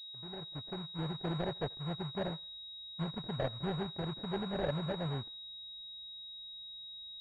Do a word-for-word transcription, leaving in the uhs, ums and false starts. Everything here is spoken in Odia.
କିପରି ତିଆରି କରିବାର ପ୍ରତିଭୂତି ଦ୍ୱାରା ମୁଁ କିଛି ବାଧ୍ୟ ହୋଇ କରୁଛି ବୋଲି ମୋର ଅନୁଭବ ହେଉଛି।